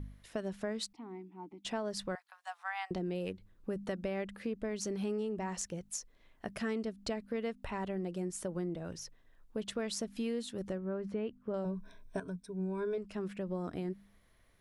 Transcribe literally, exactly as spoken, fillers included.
for the first time how the trellis work of the veranda made, with the bared creepers and hanging baskets, a kind of decorative pattern against the windows, which were suffused with a roseate glow that looked warm and comfortable and